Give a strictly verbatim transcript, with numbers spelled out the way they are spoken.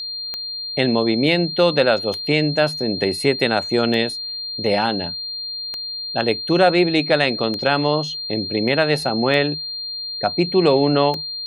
El movimiento de las doscientas treinta y siete naciones de Ana. La lectura bíblica la encontramos en Primera de Samuel, capítulo uno,